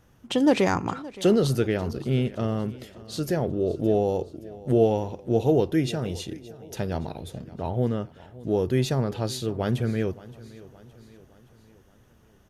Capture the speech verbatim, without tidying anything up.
真的这样吗？真的是这个样子。因嗯、呃、是这样，我我我我和我对象一起参加马拉松，然后呢，我对象呢他是完全没有